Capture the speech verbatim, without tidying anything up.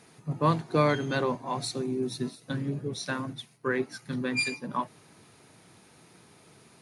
Avant-garde metal also uses unusual sounds, breaks conventions and often uses synthesizers.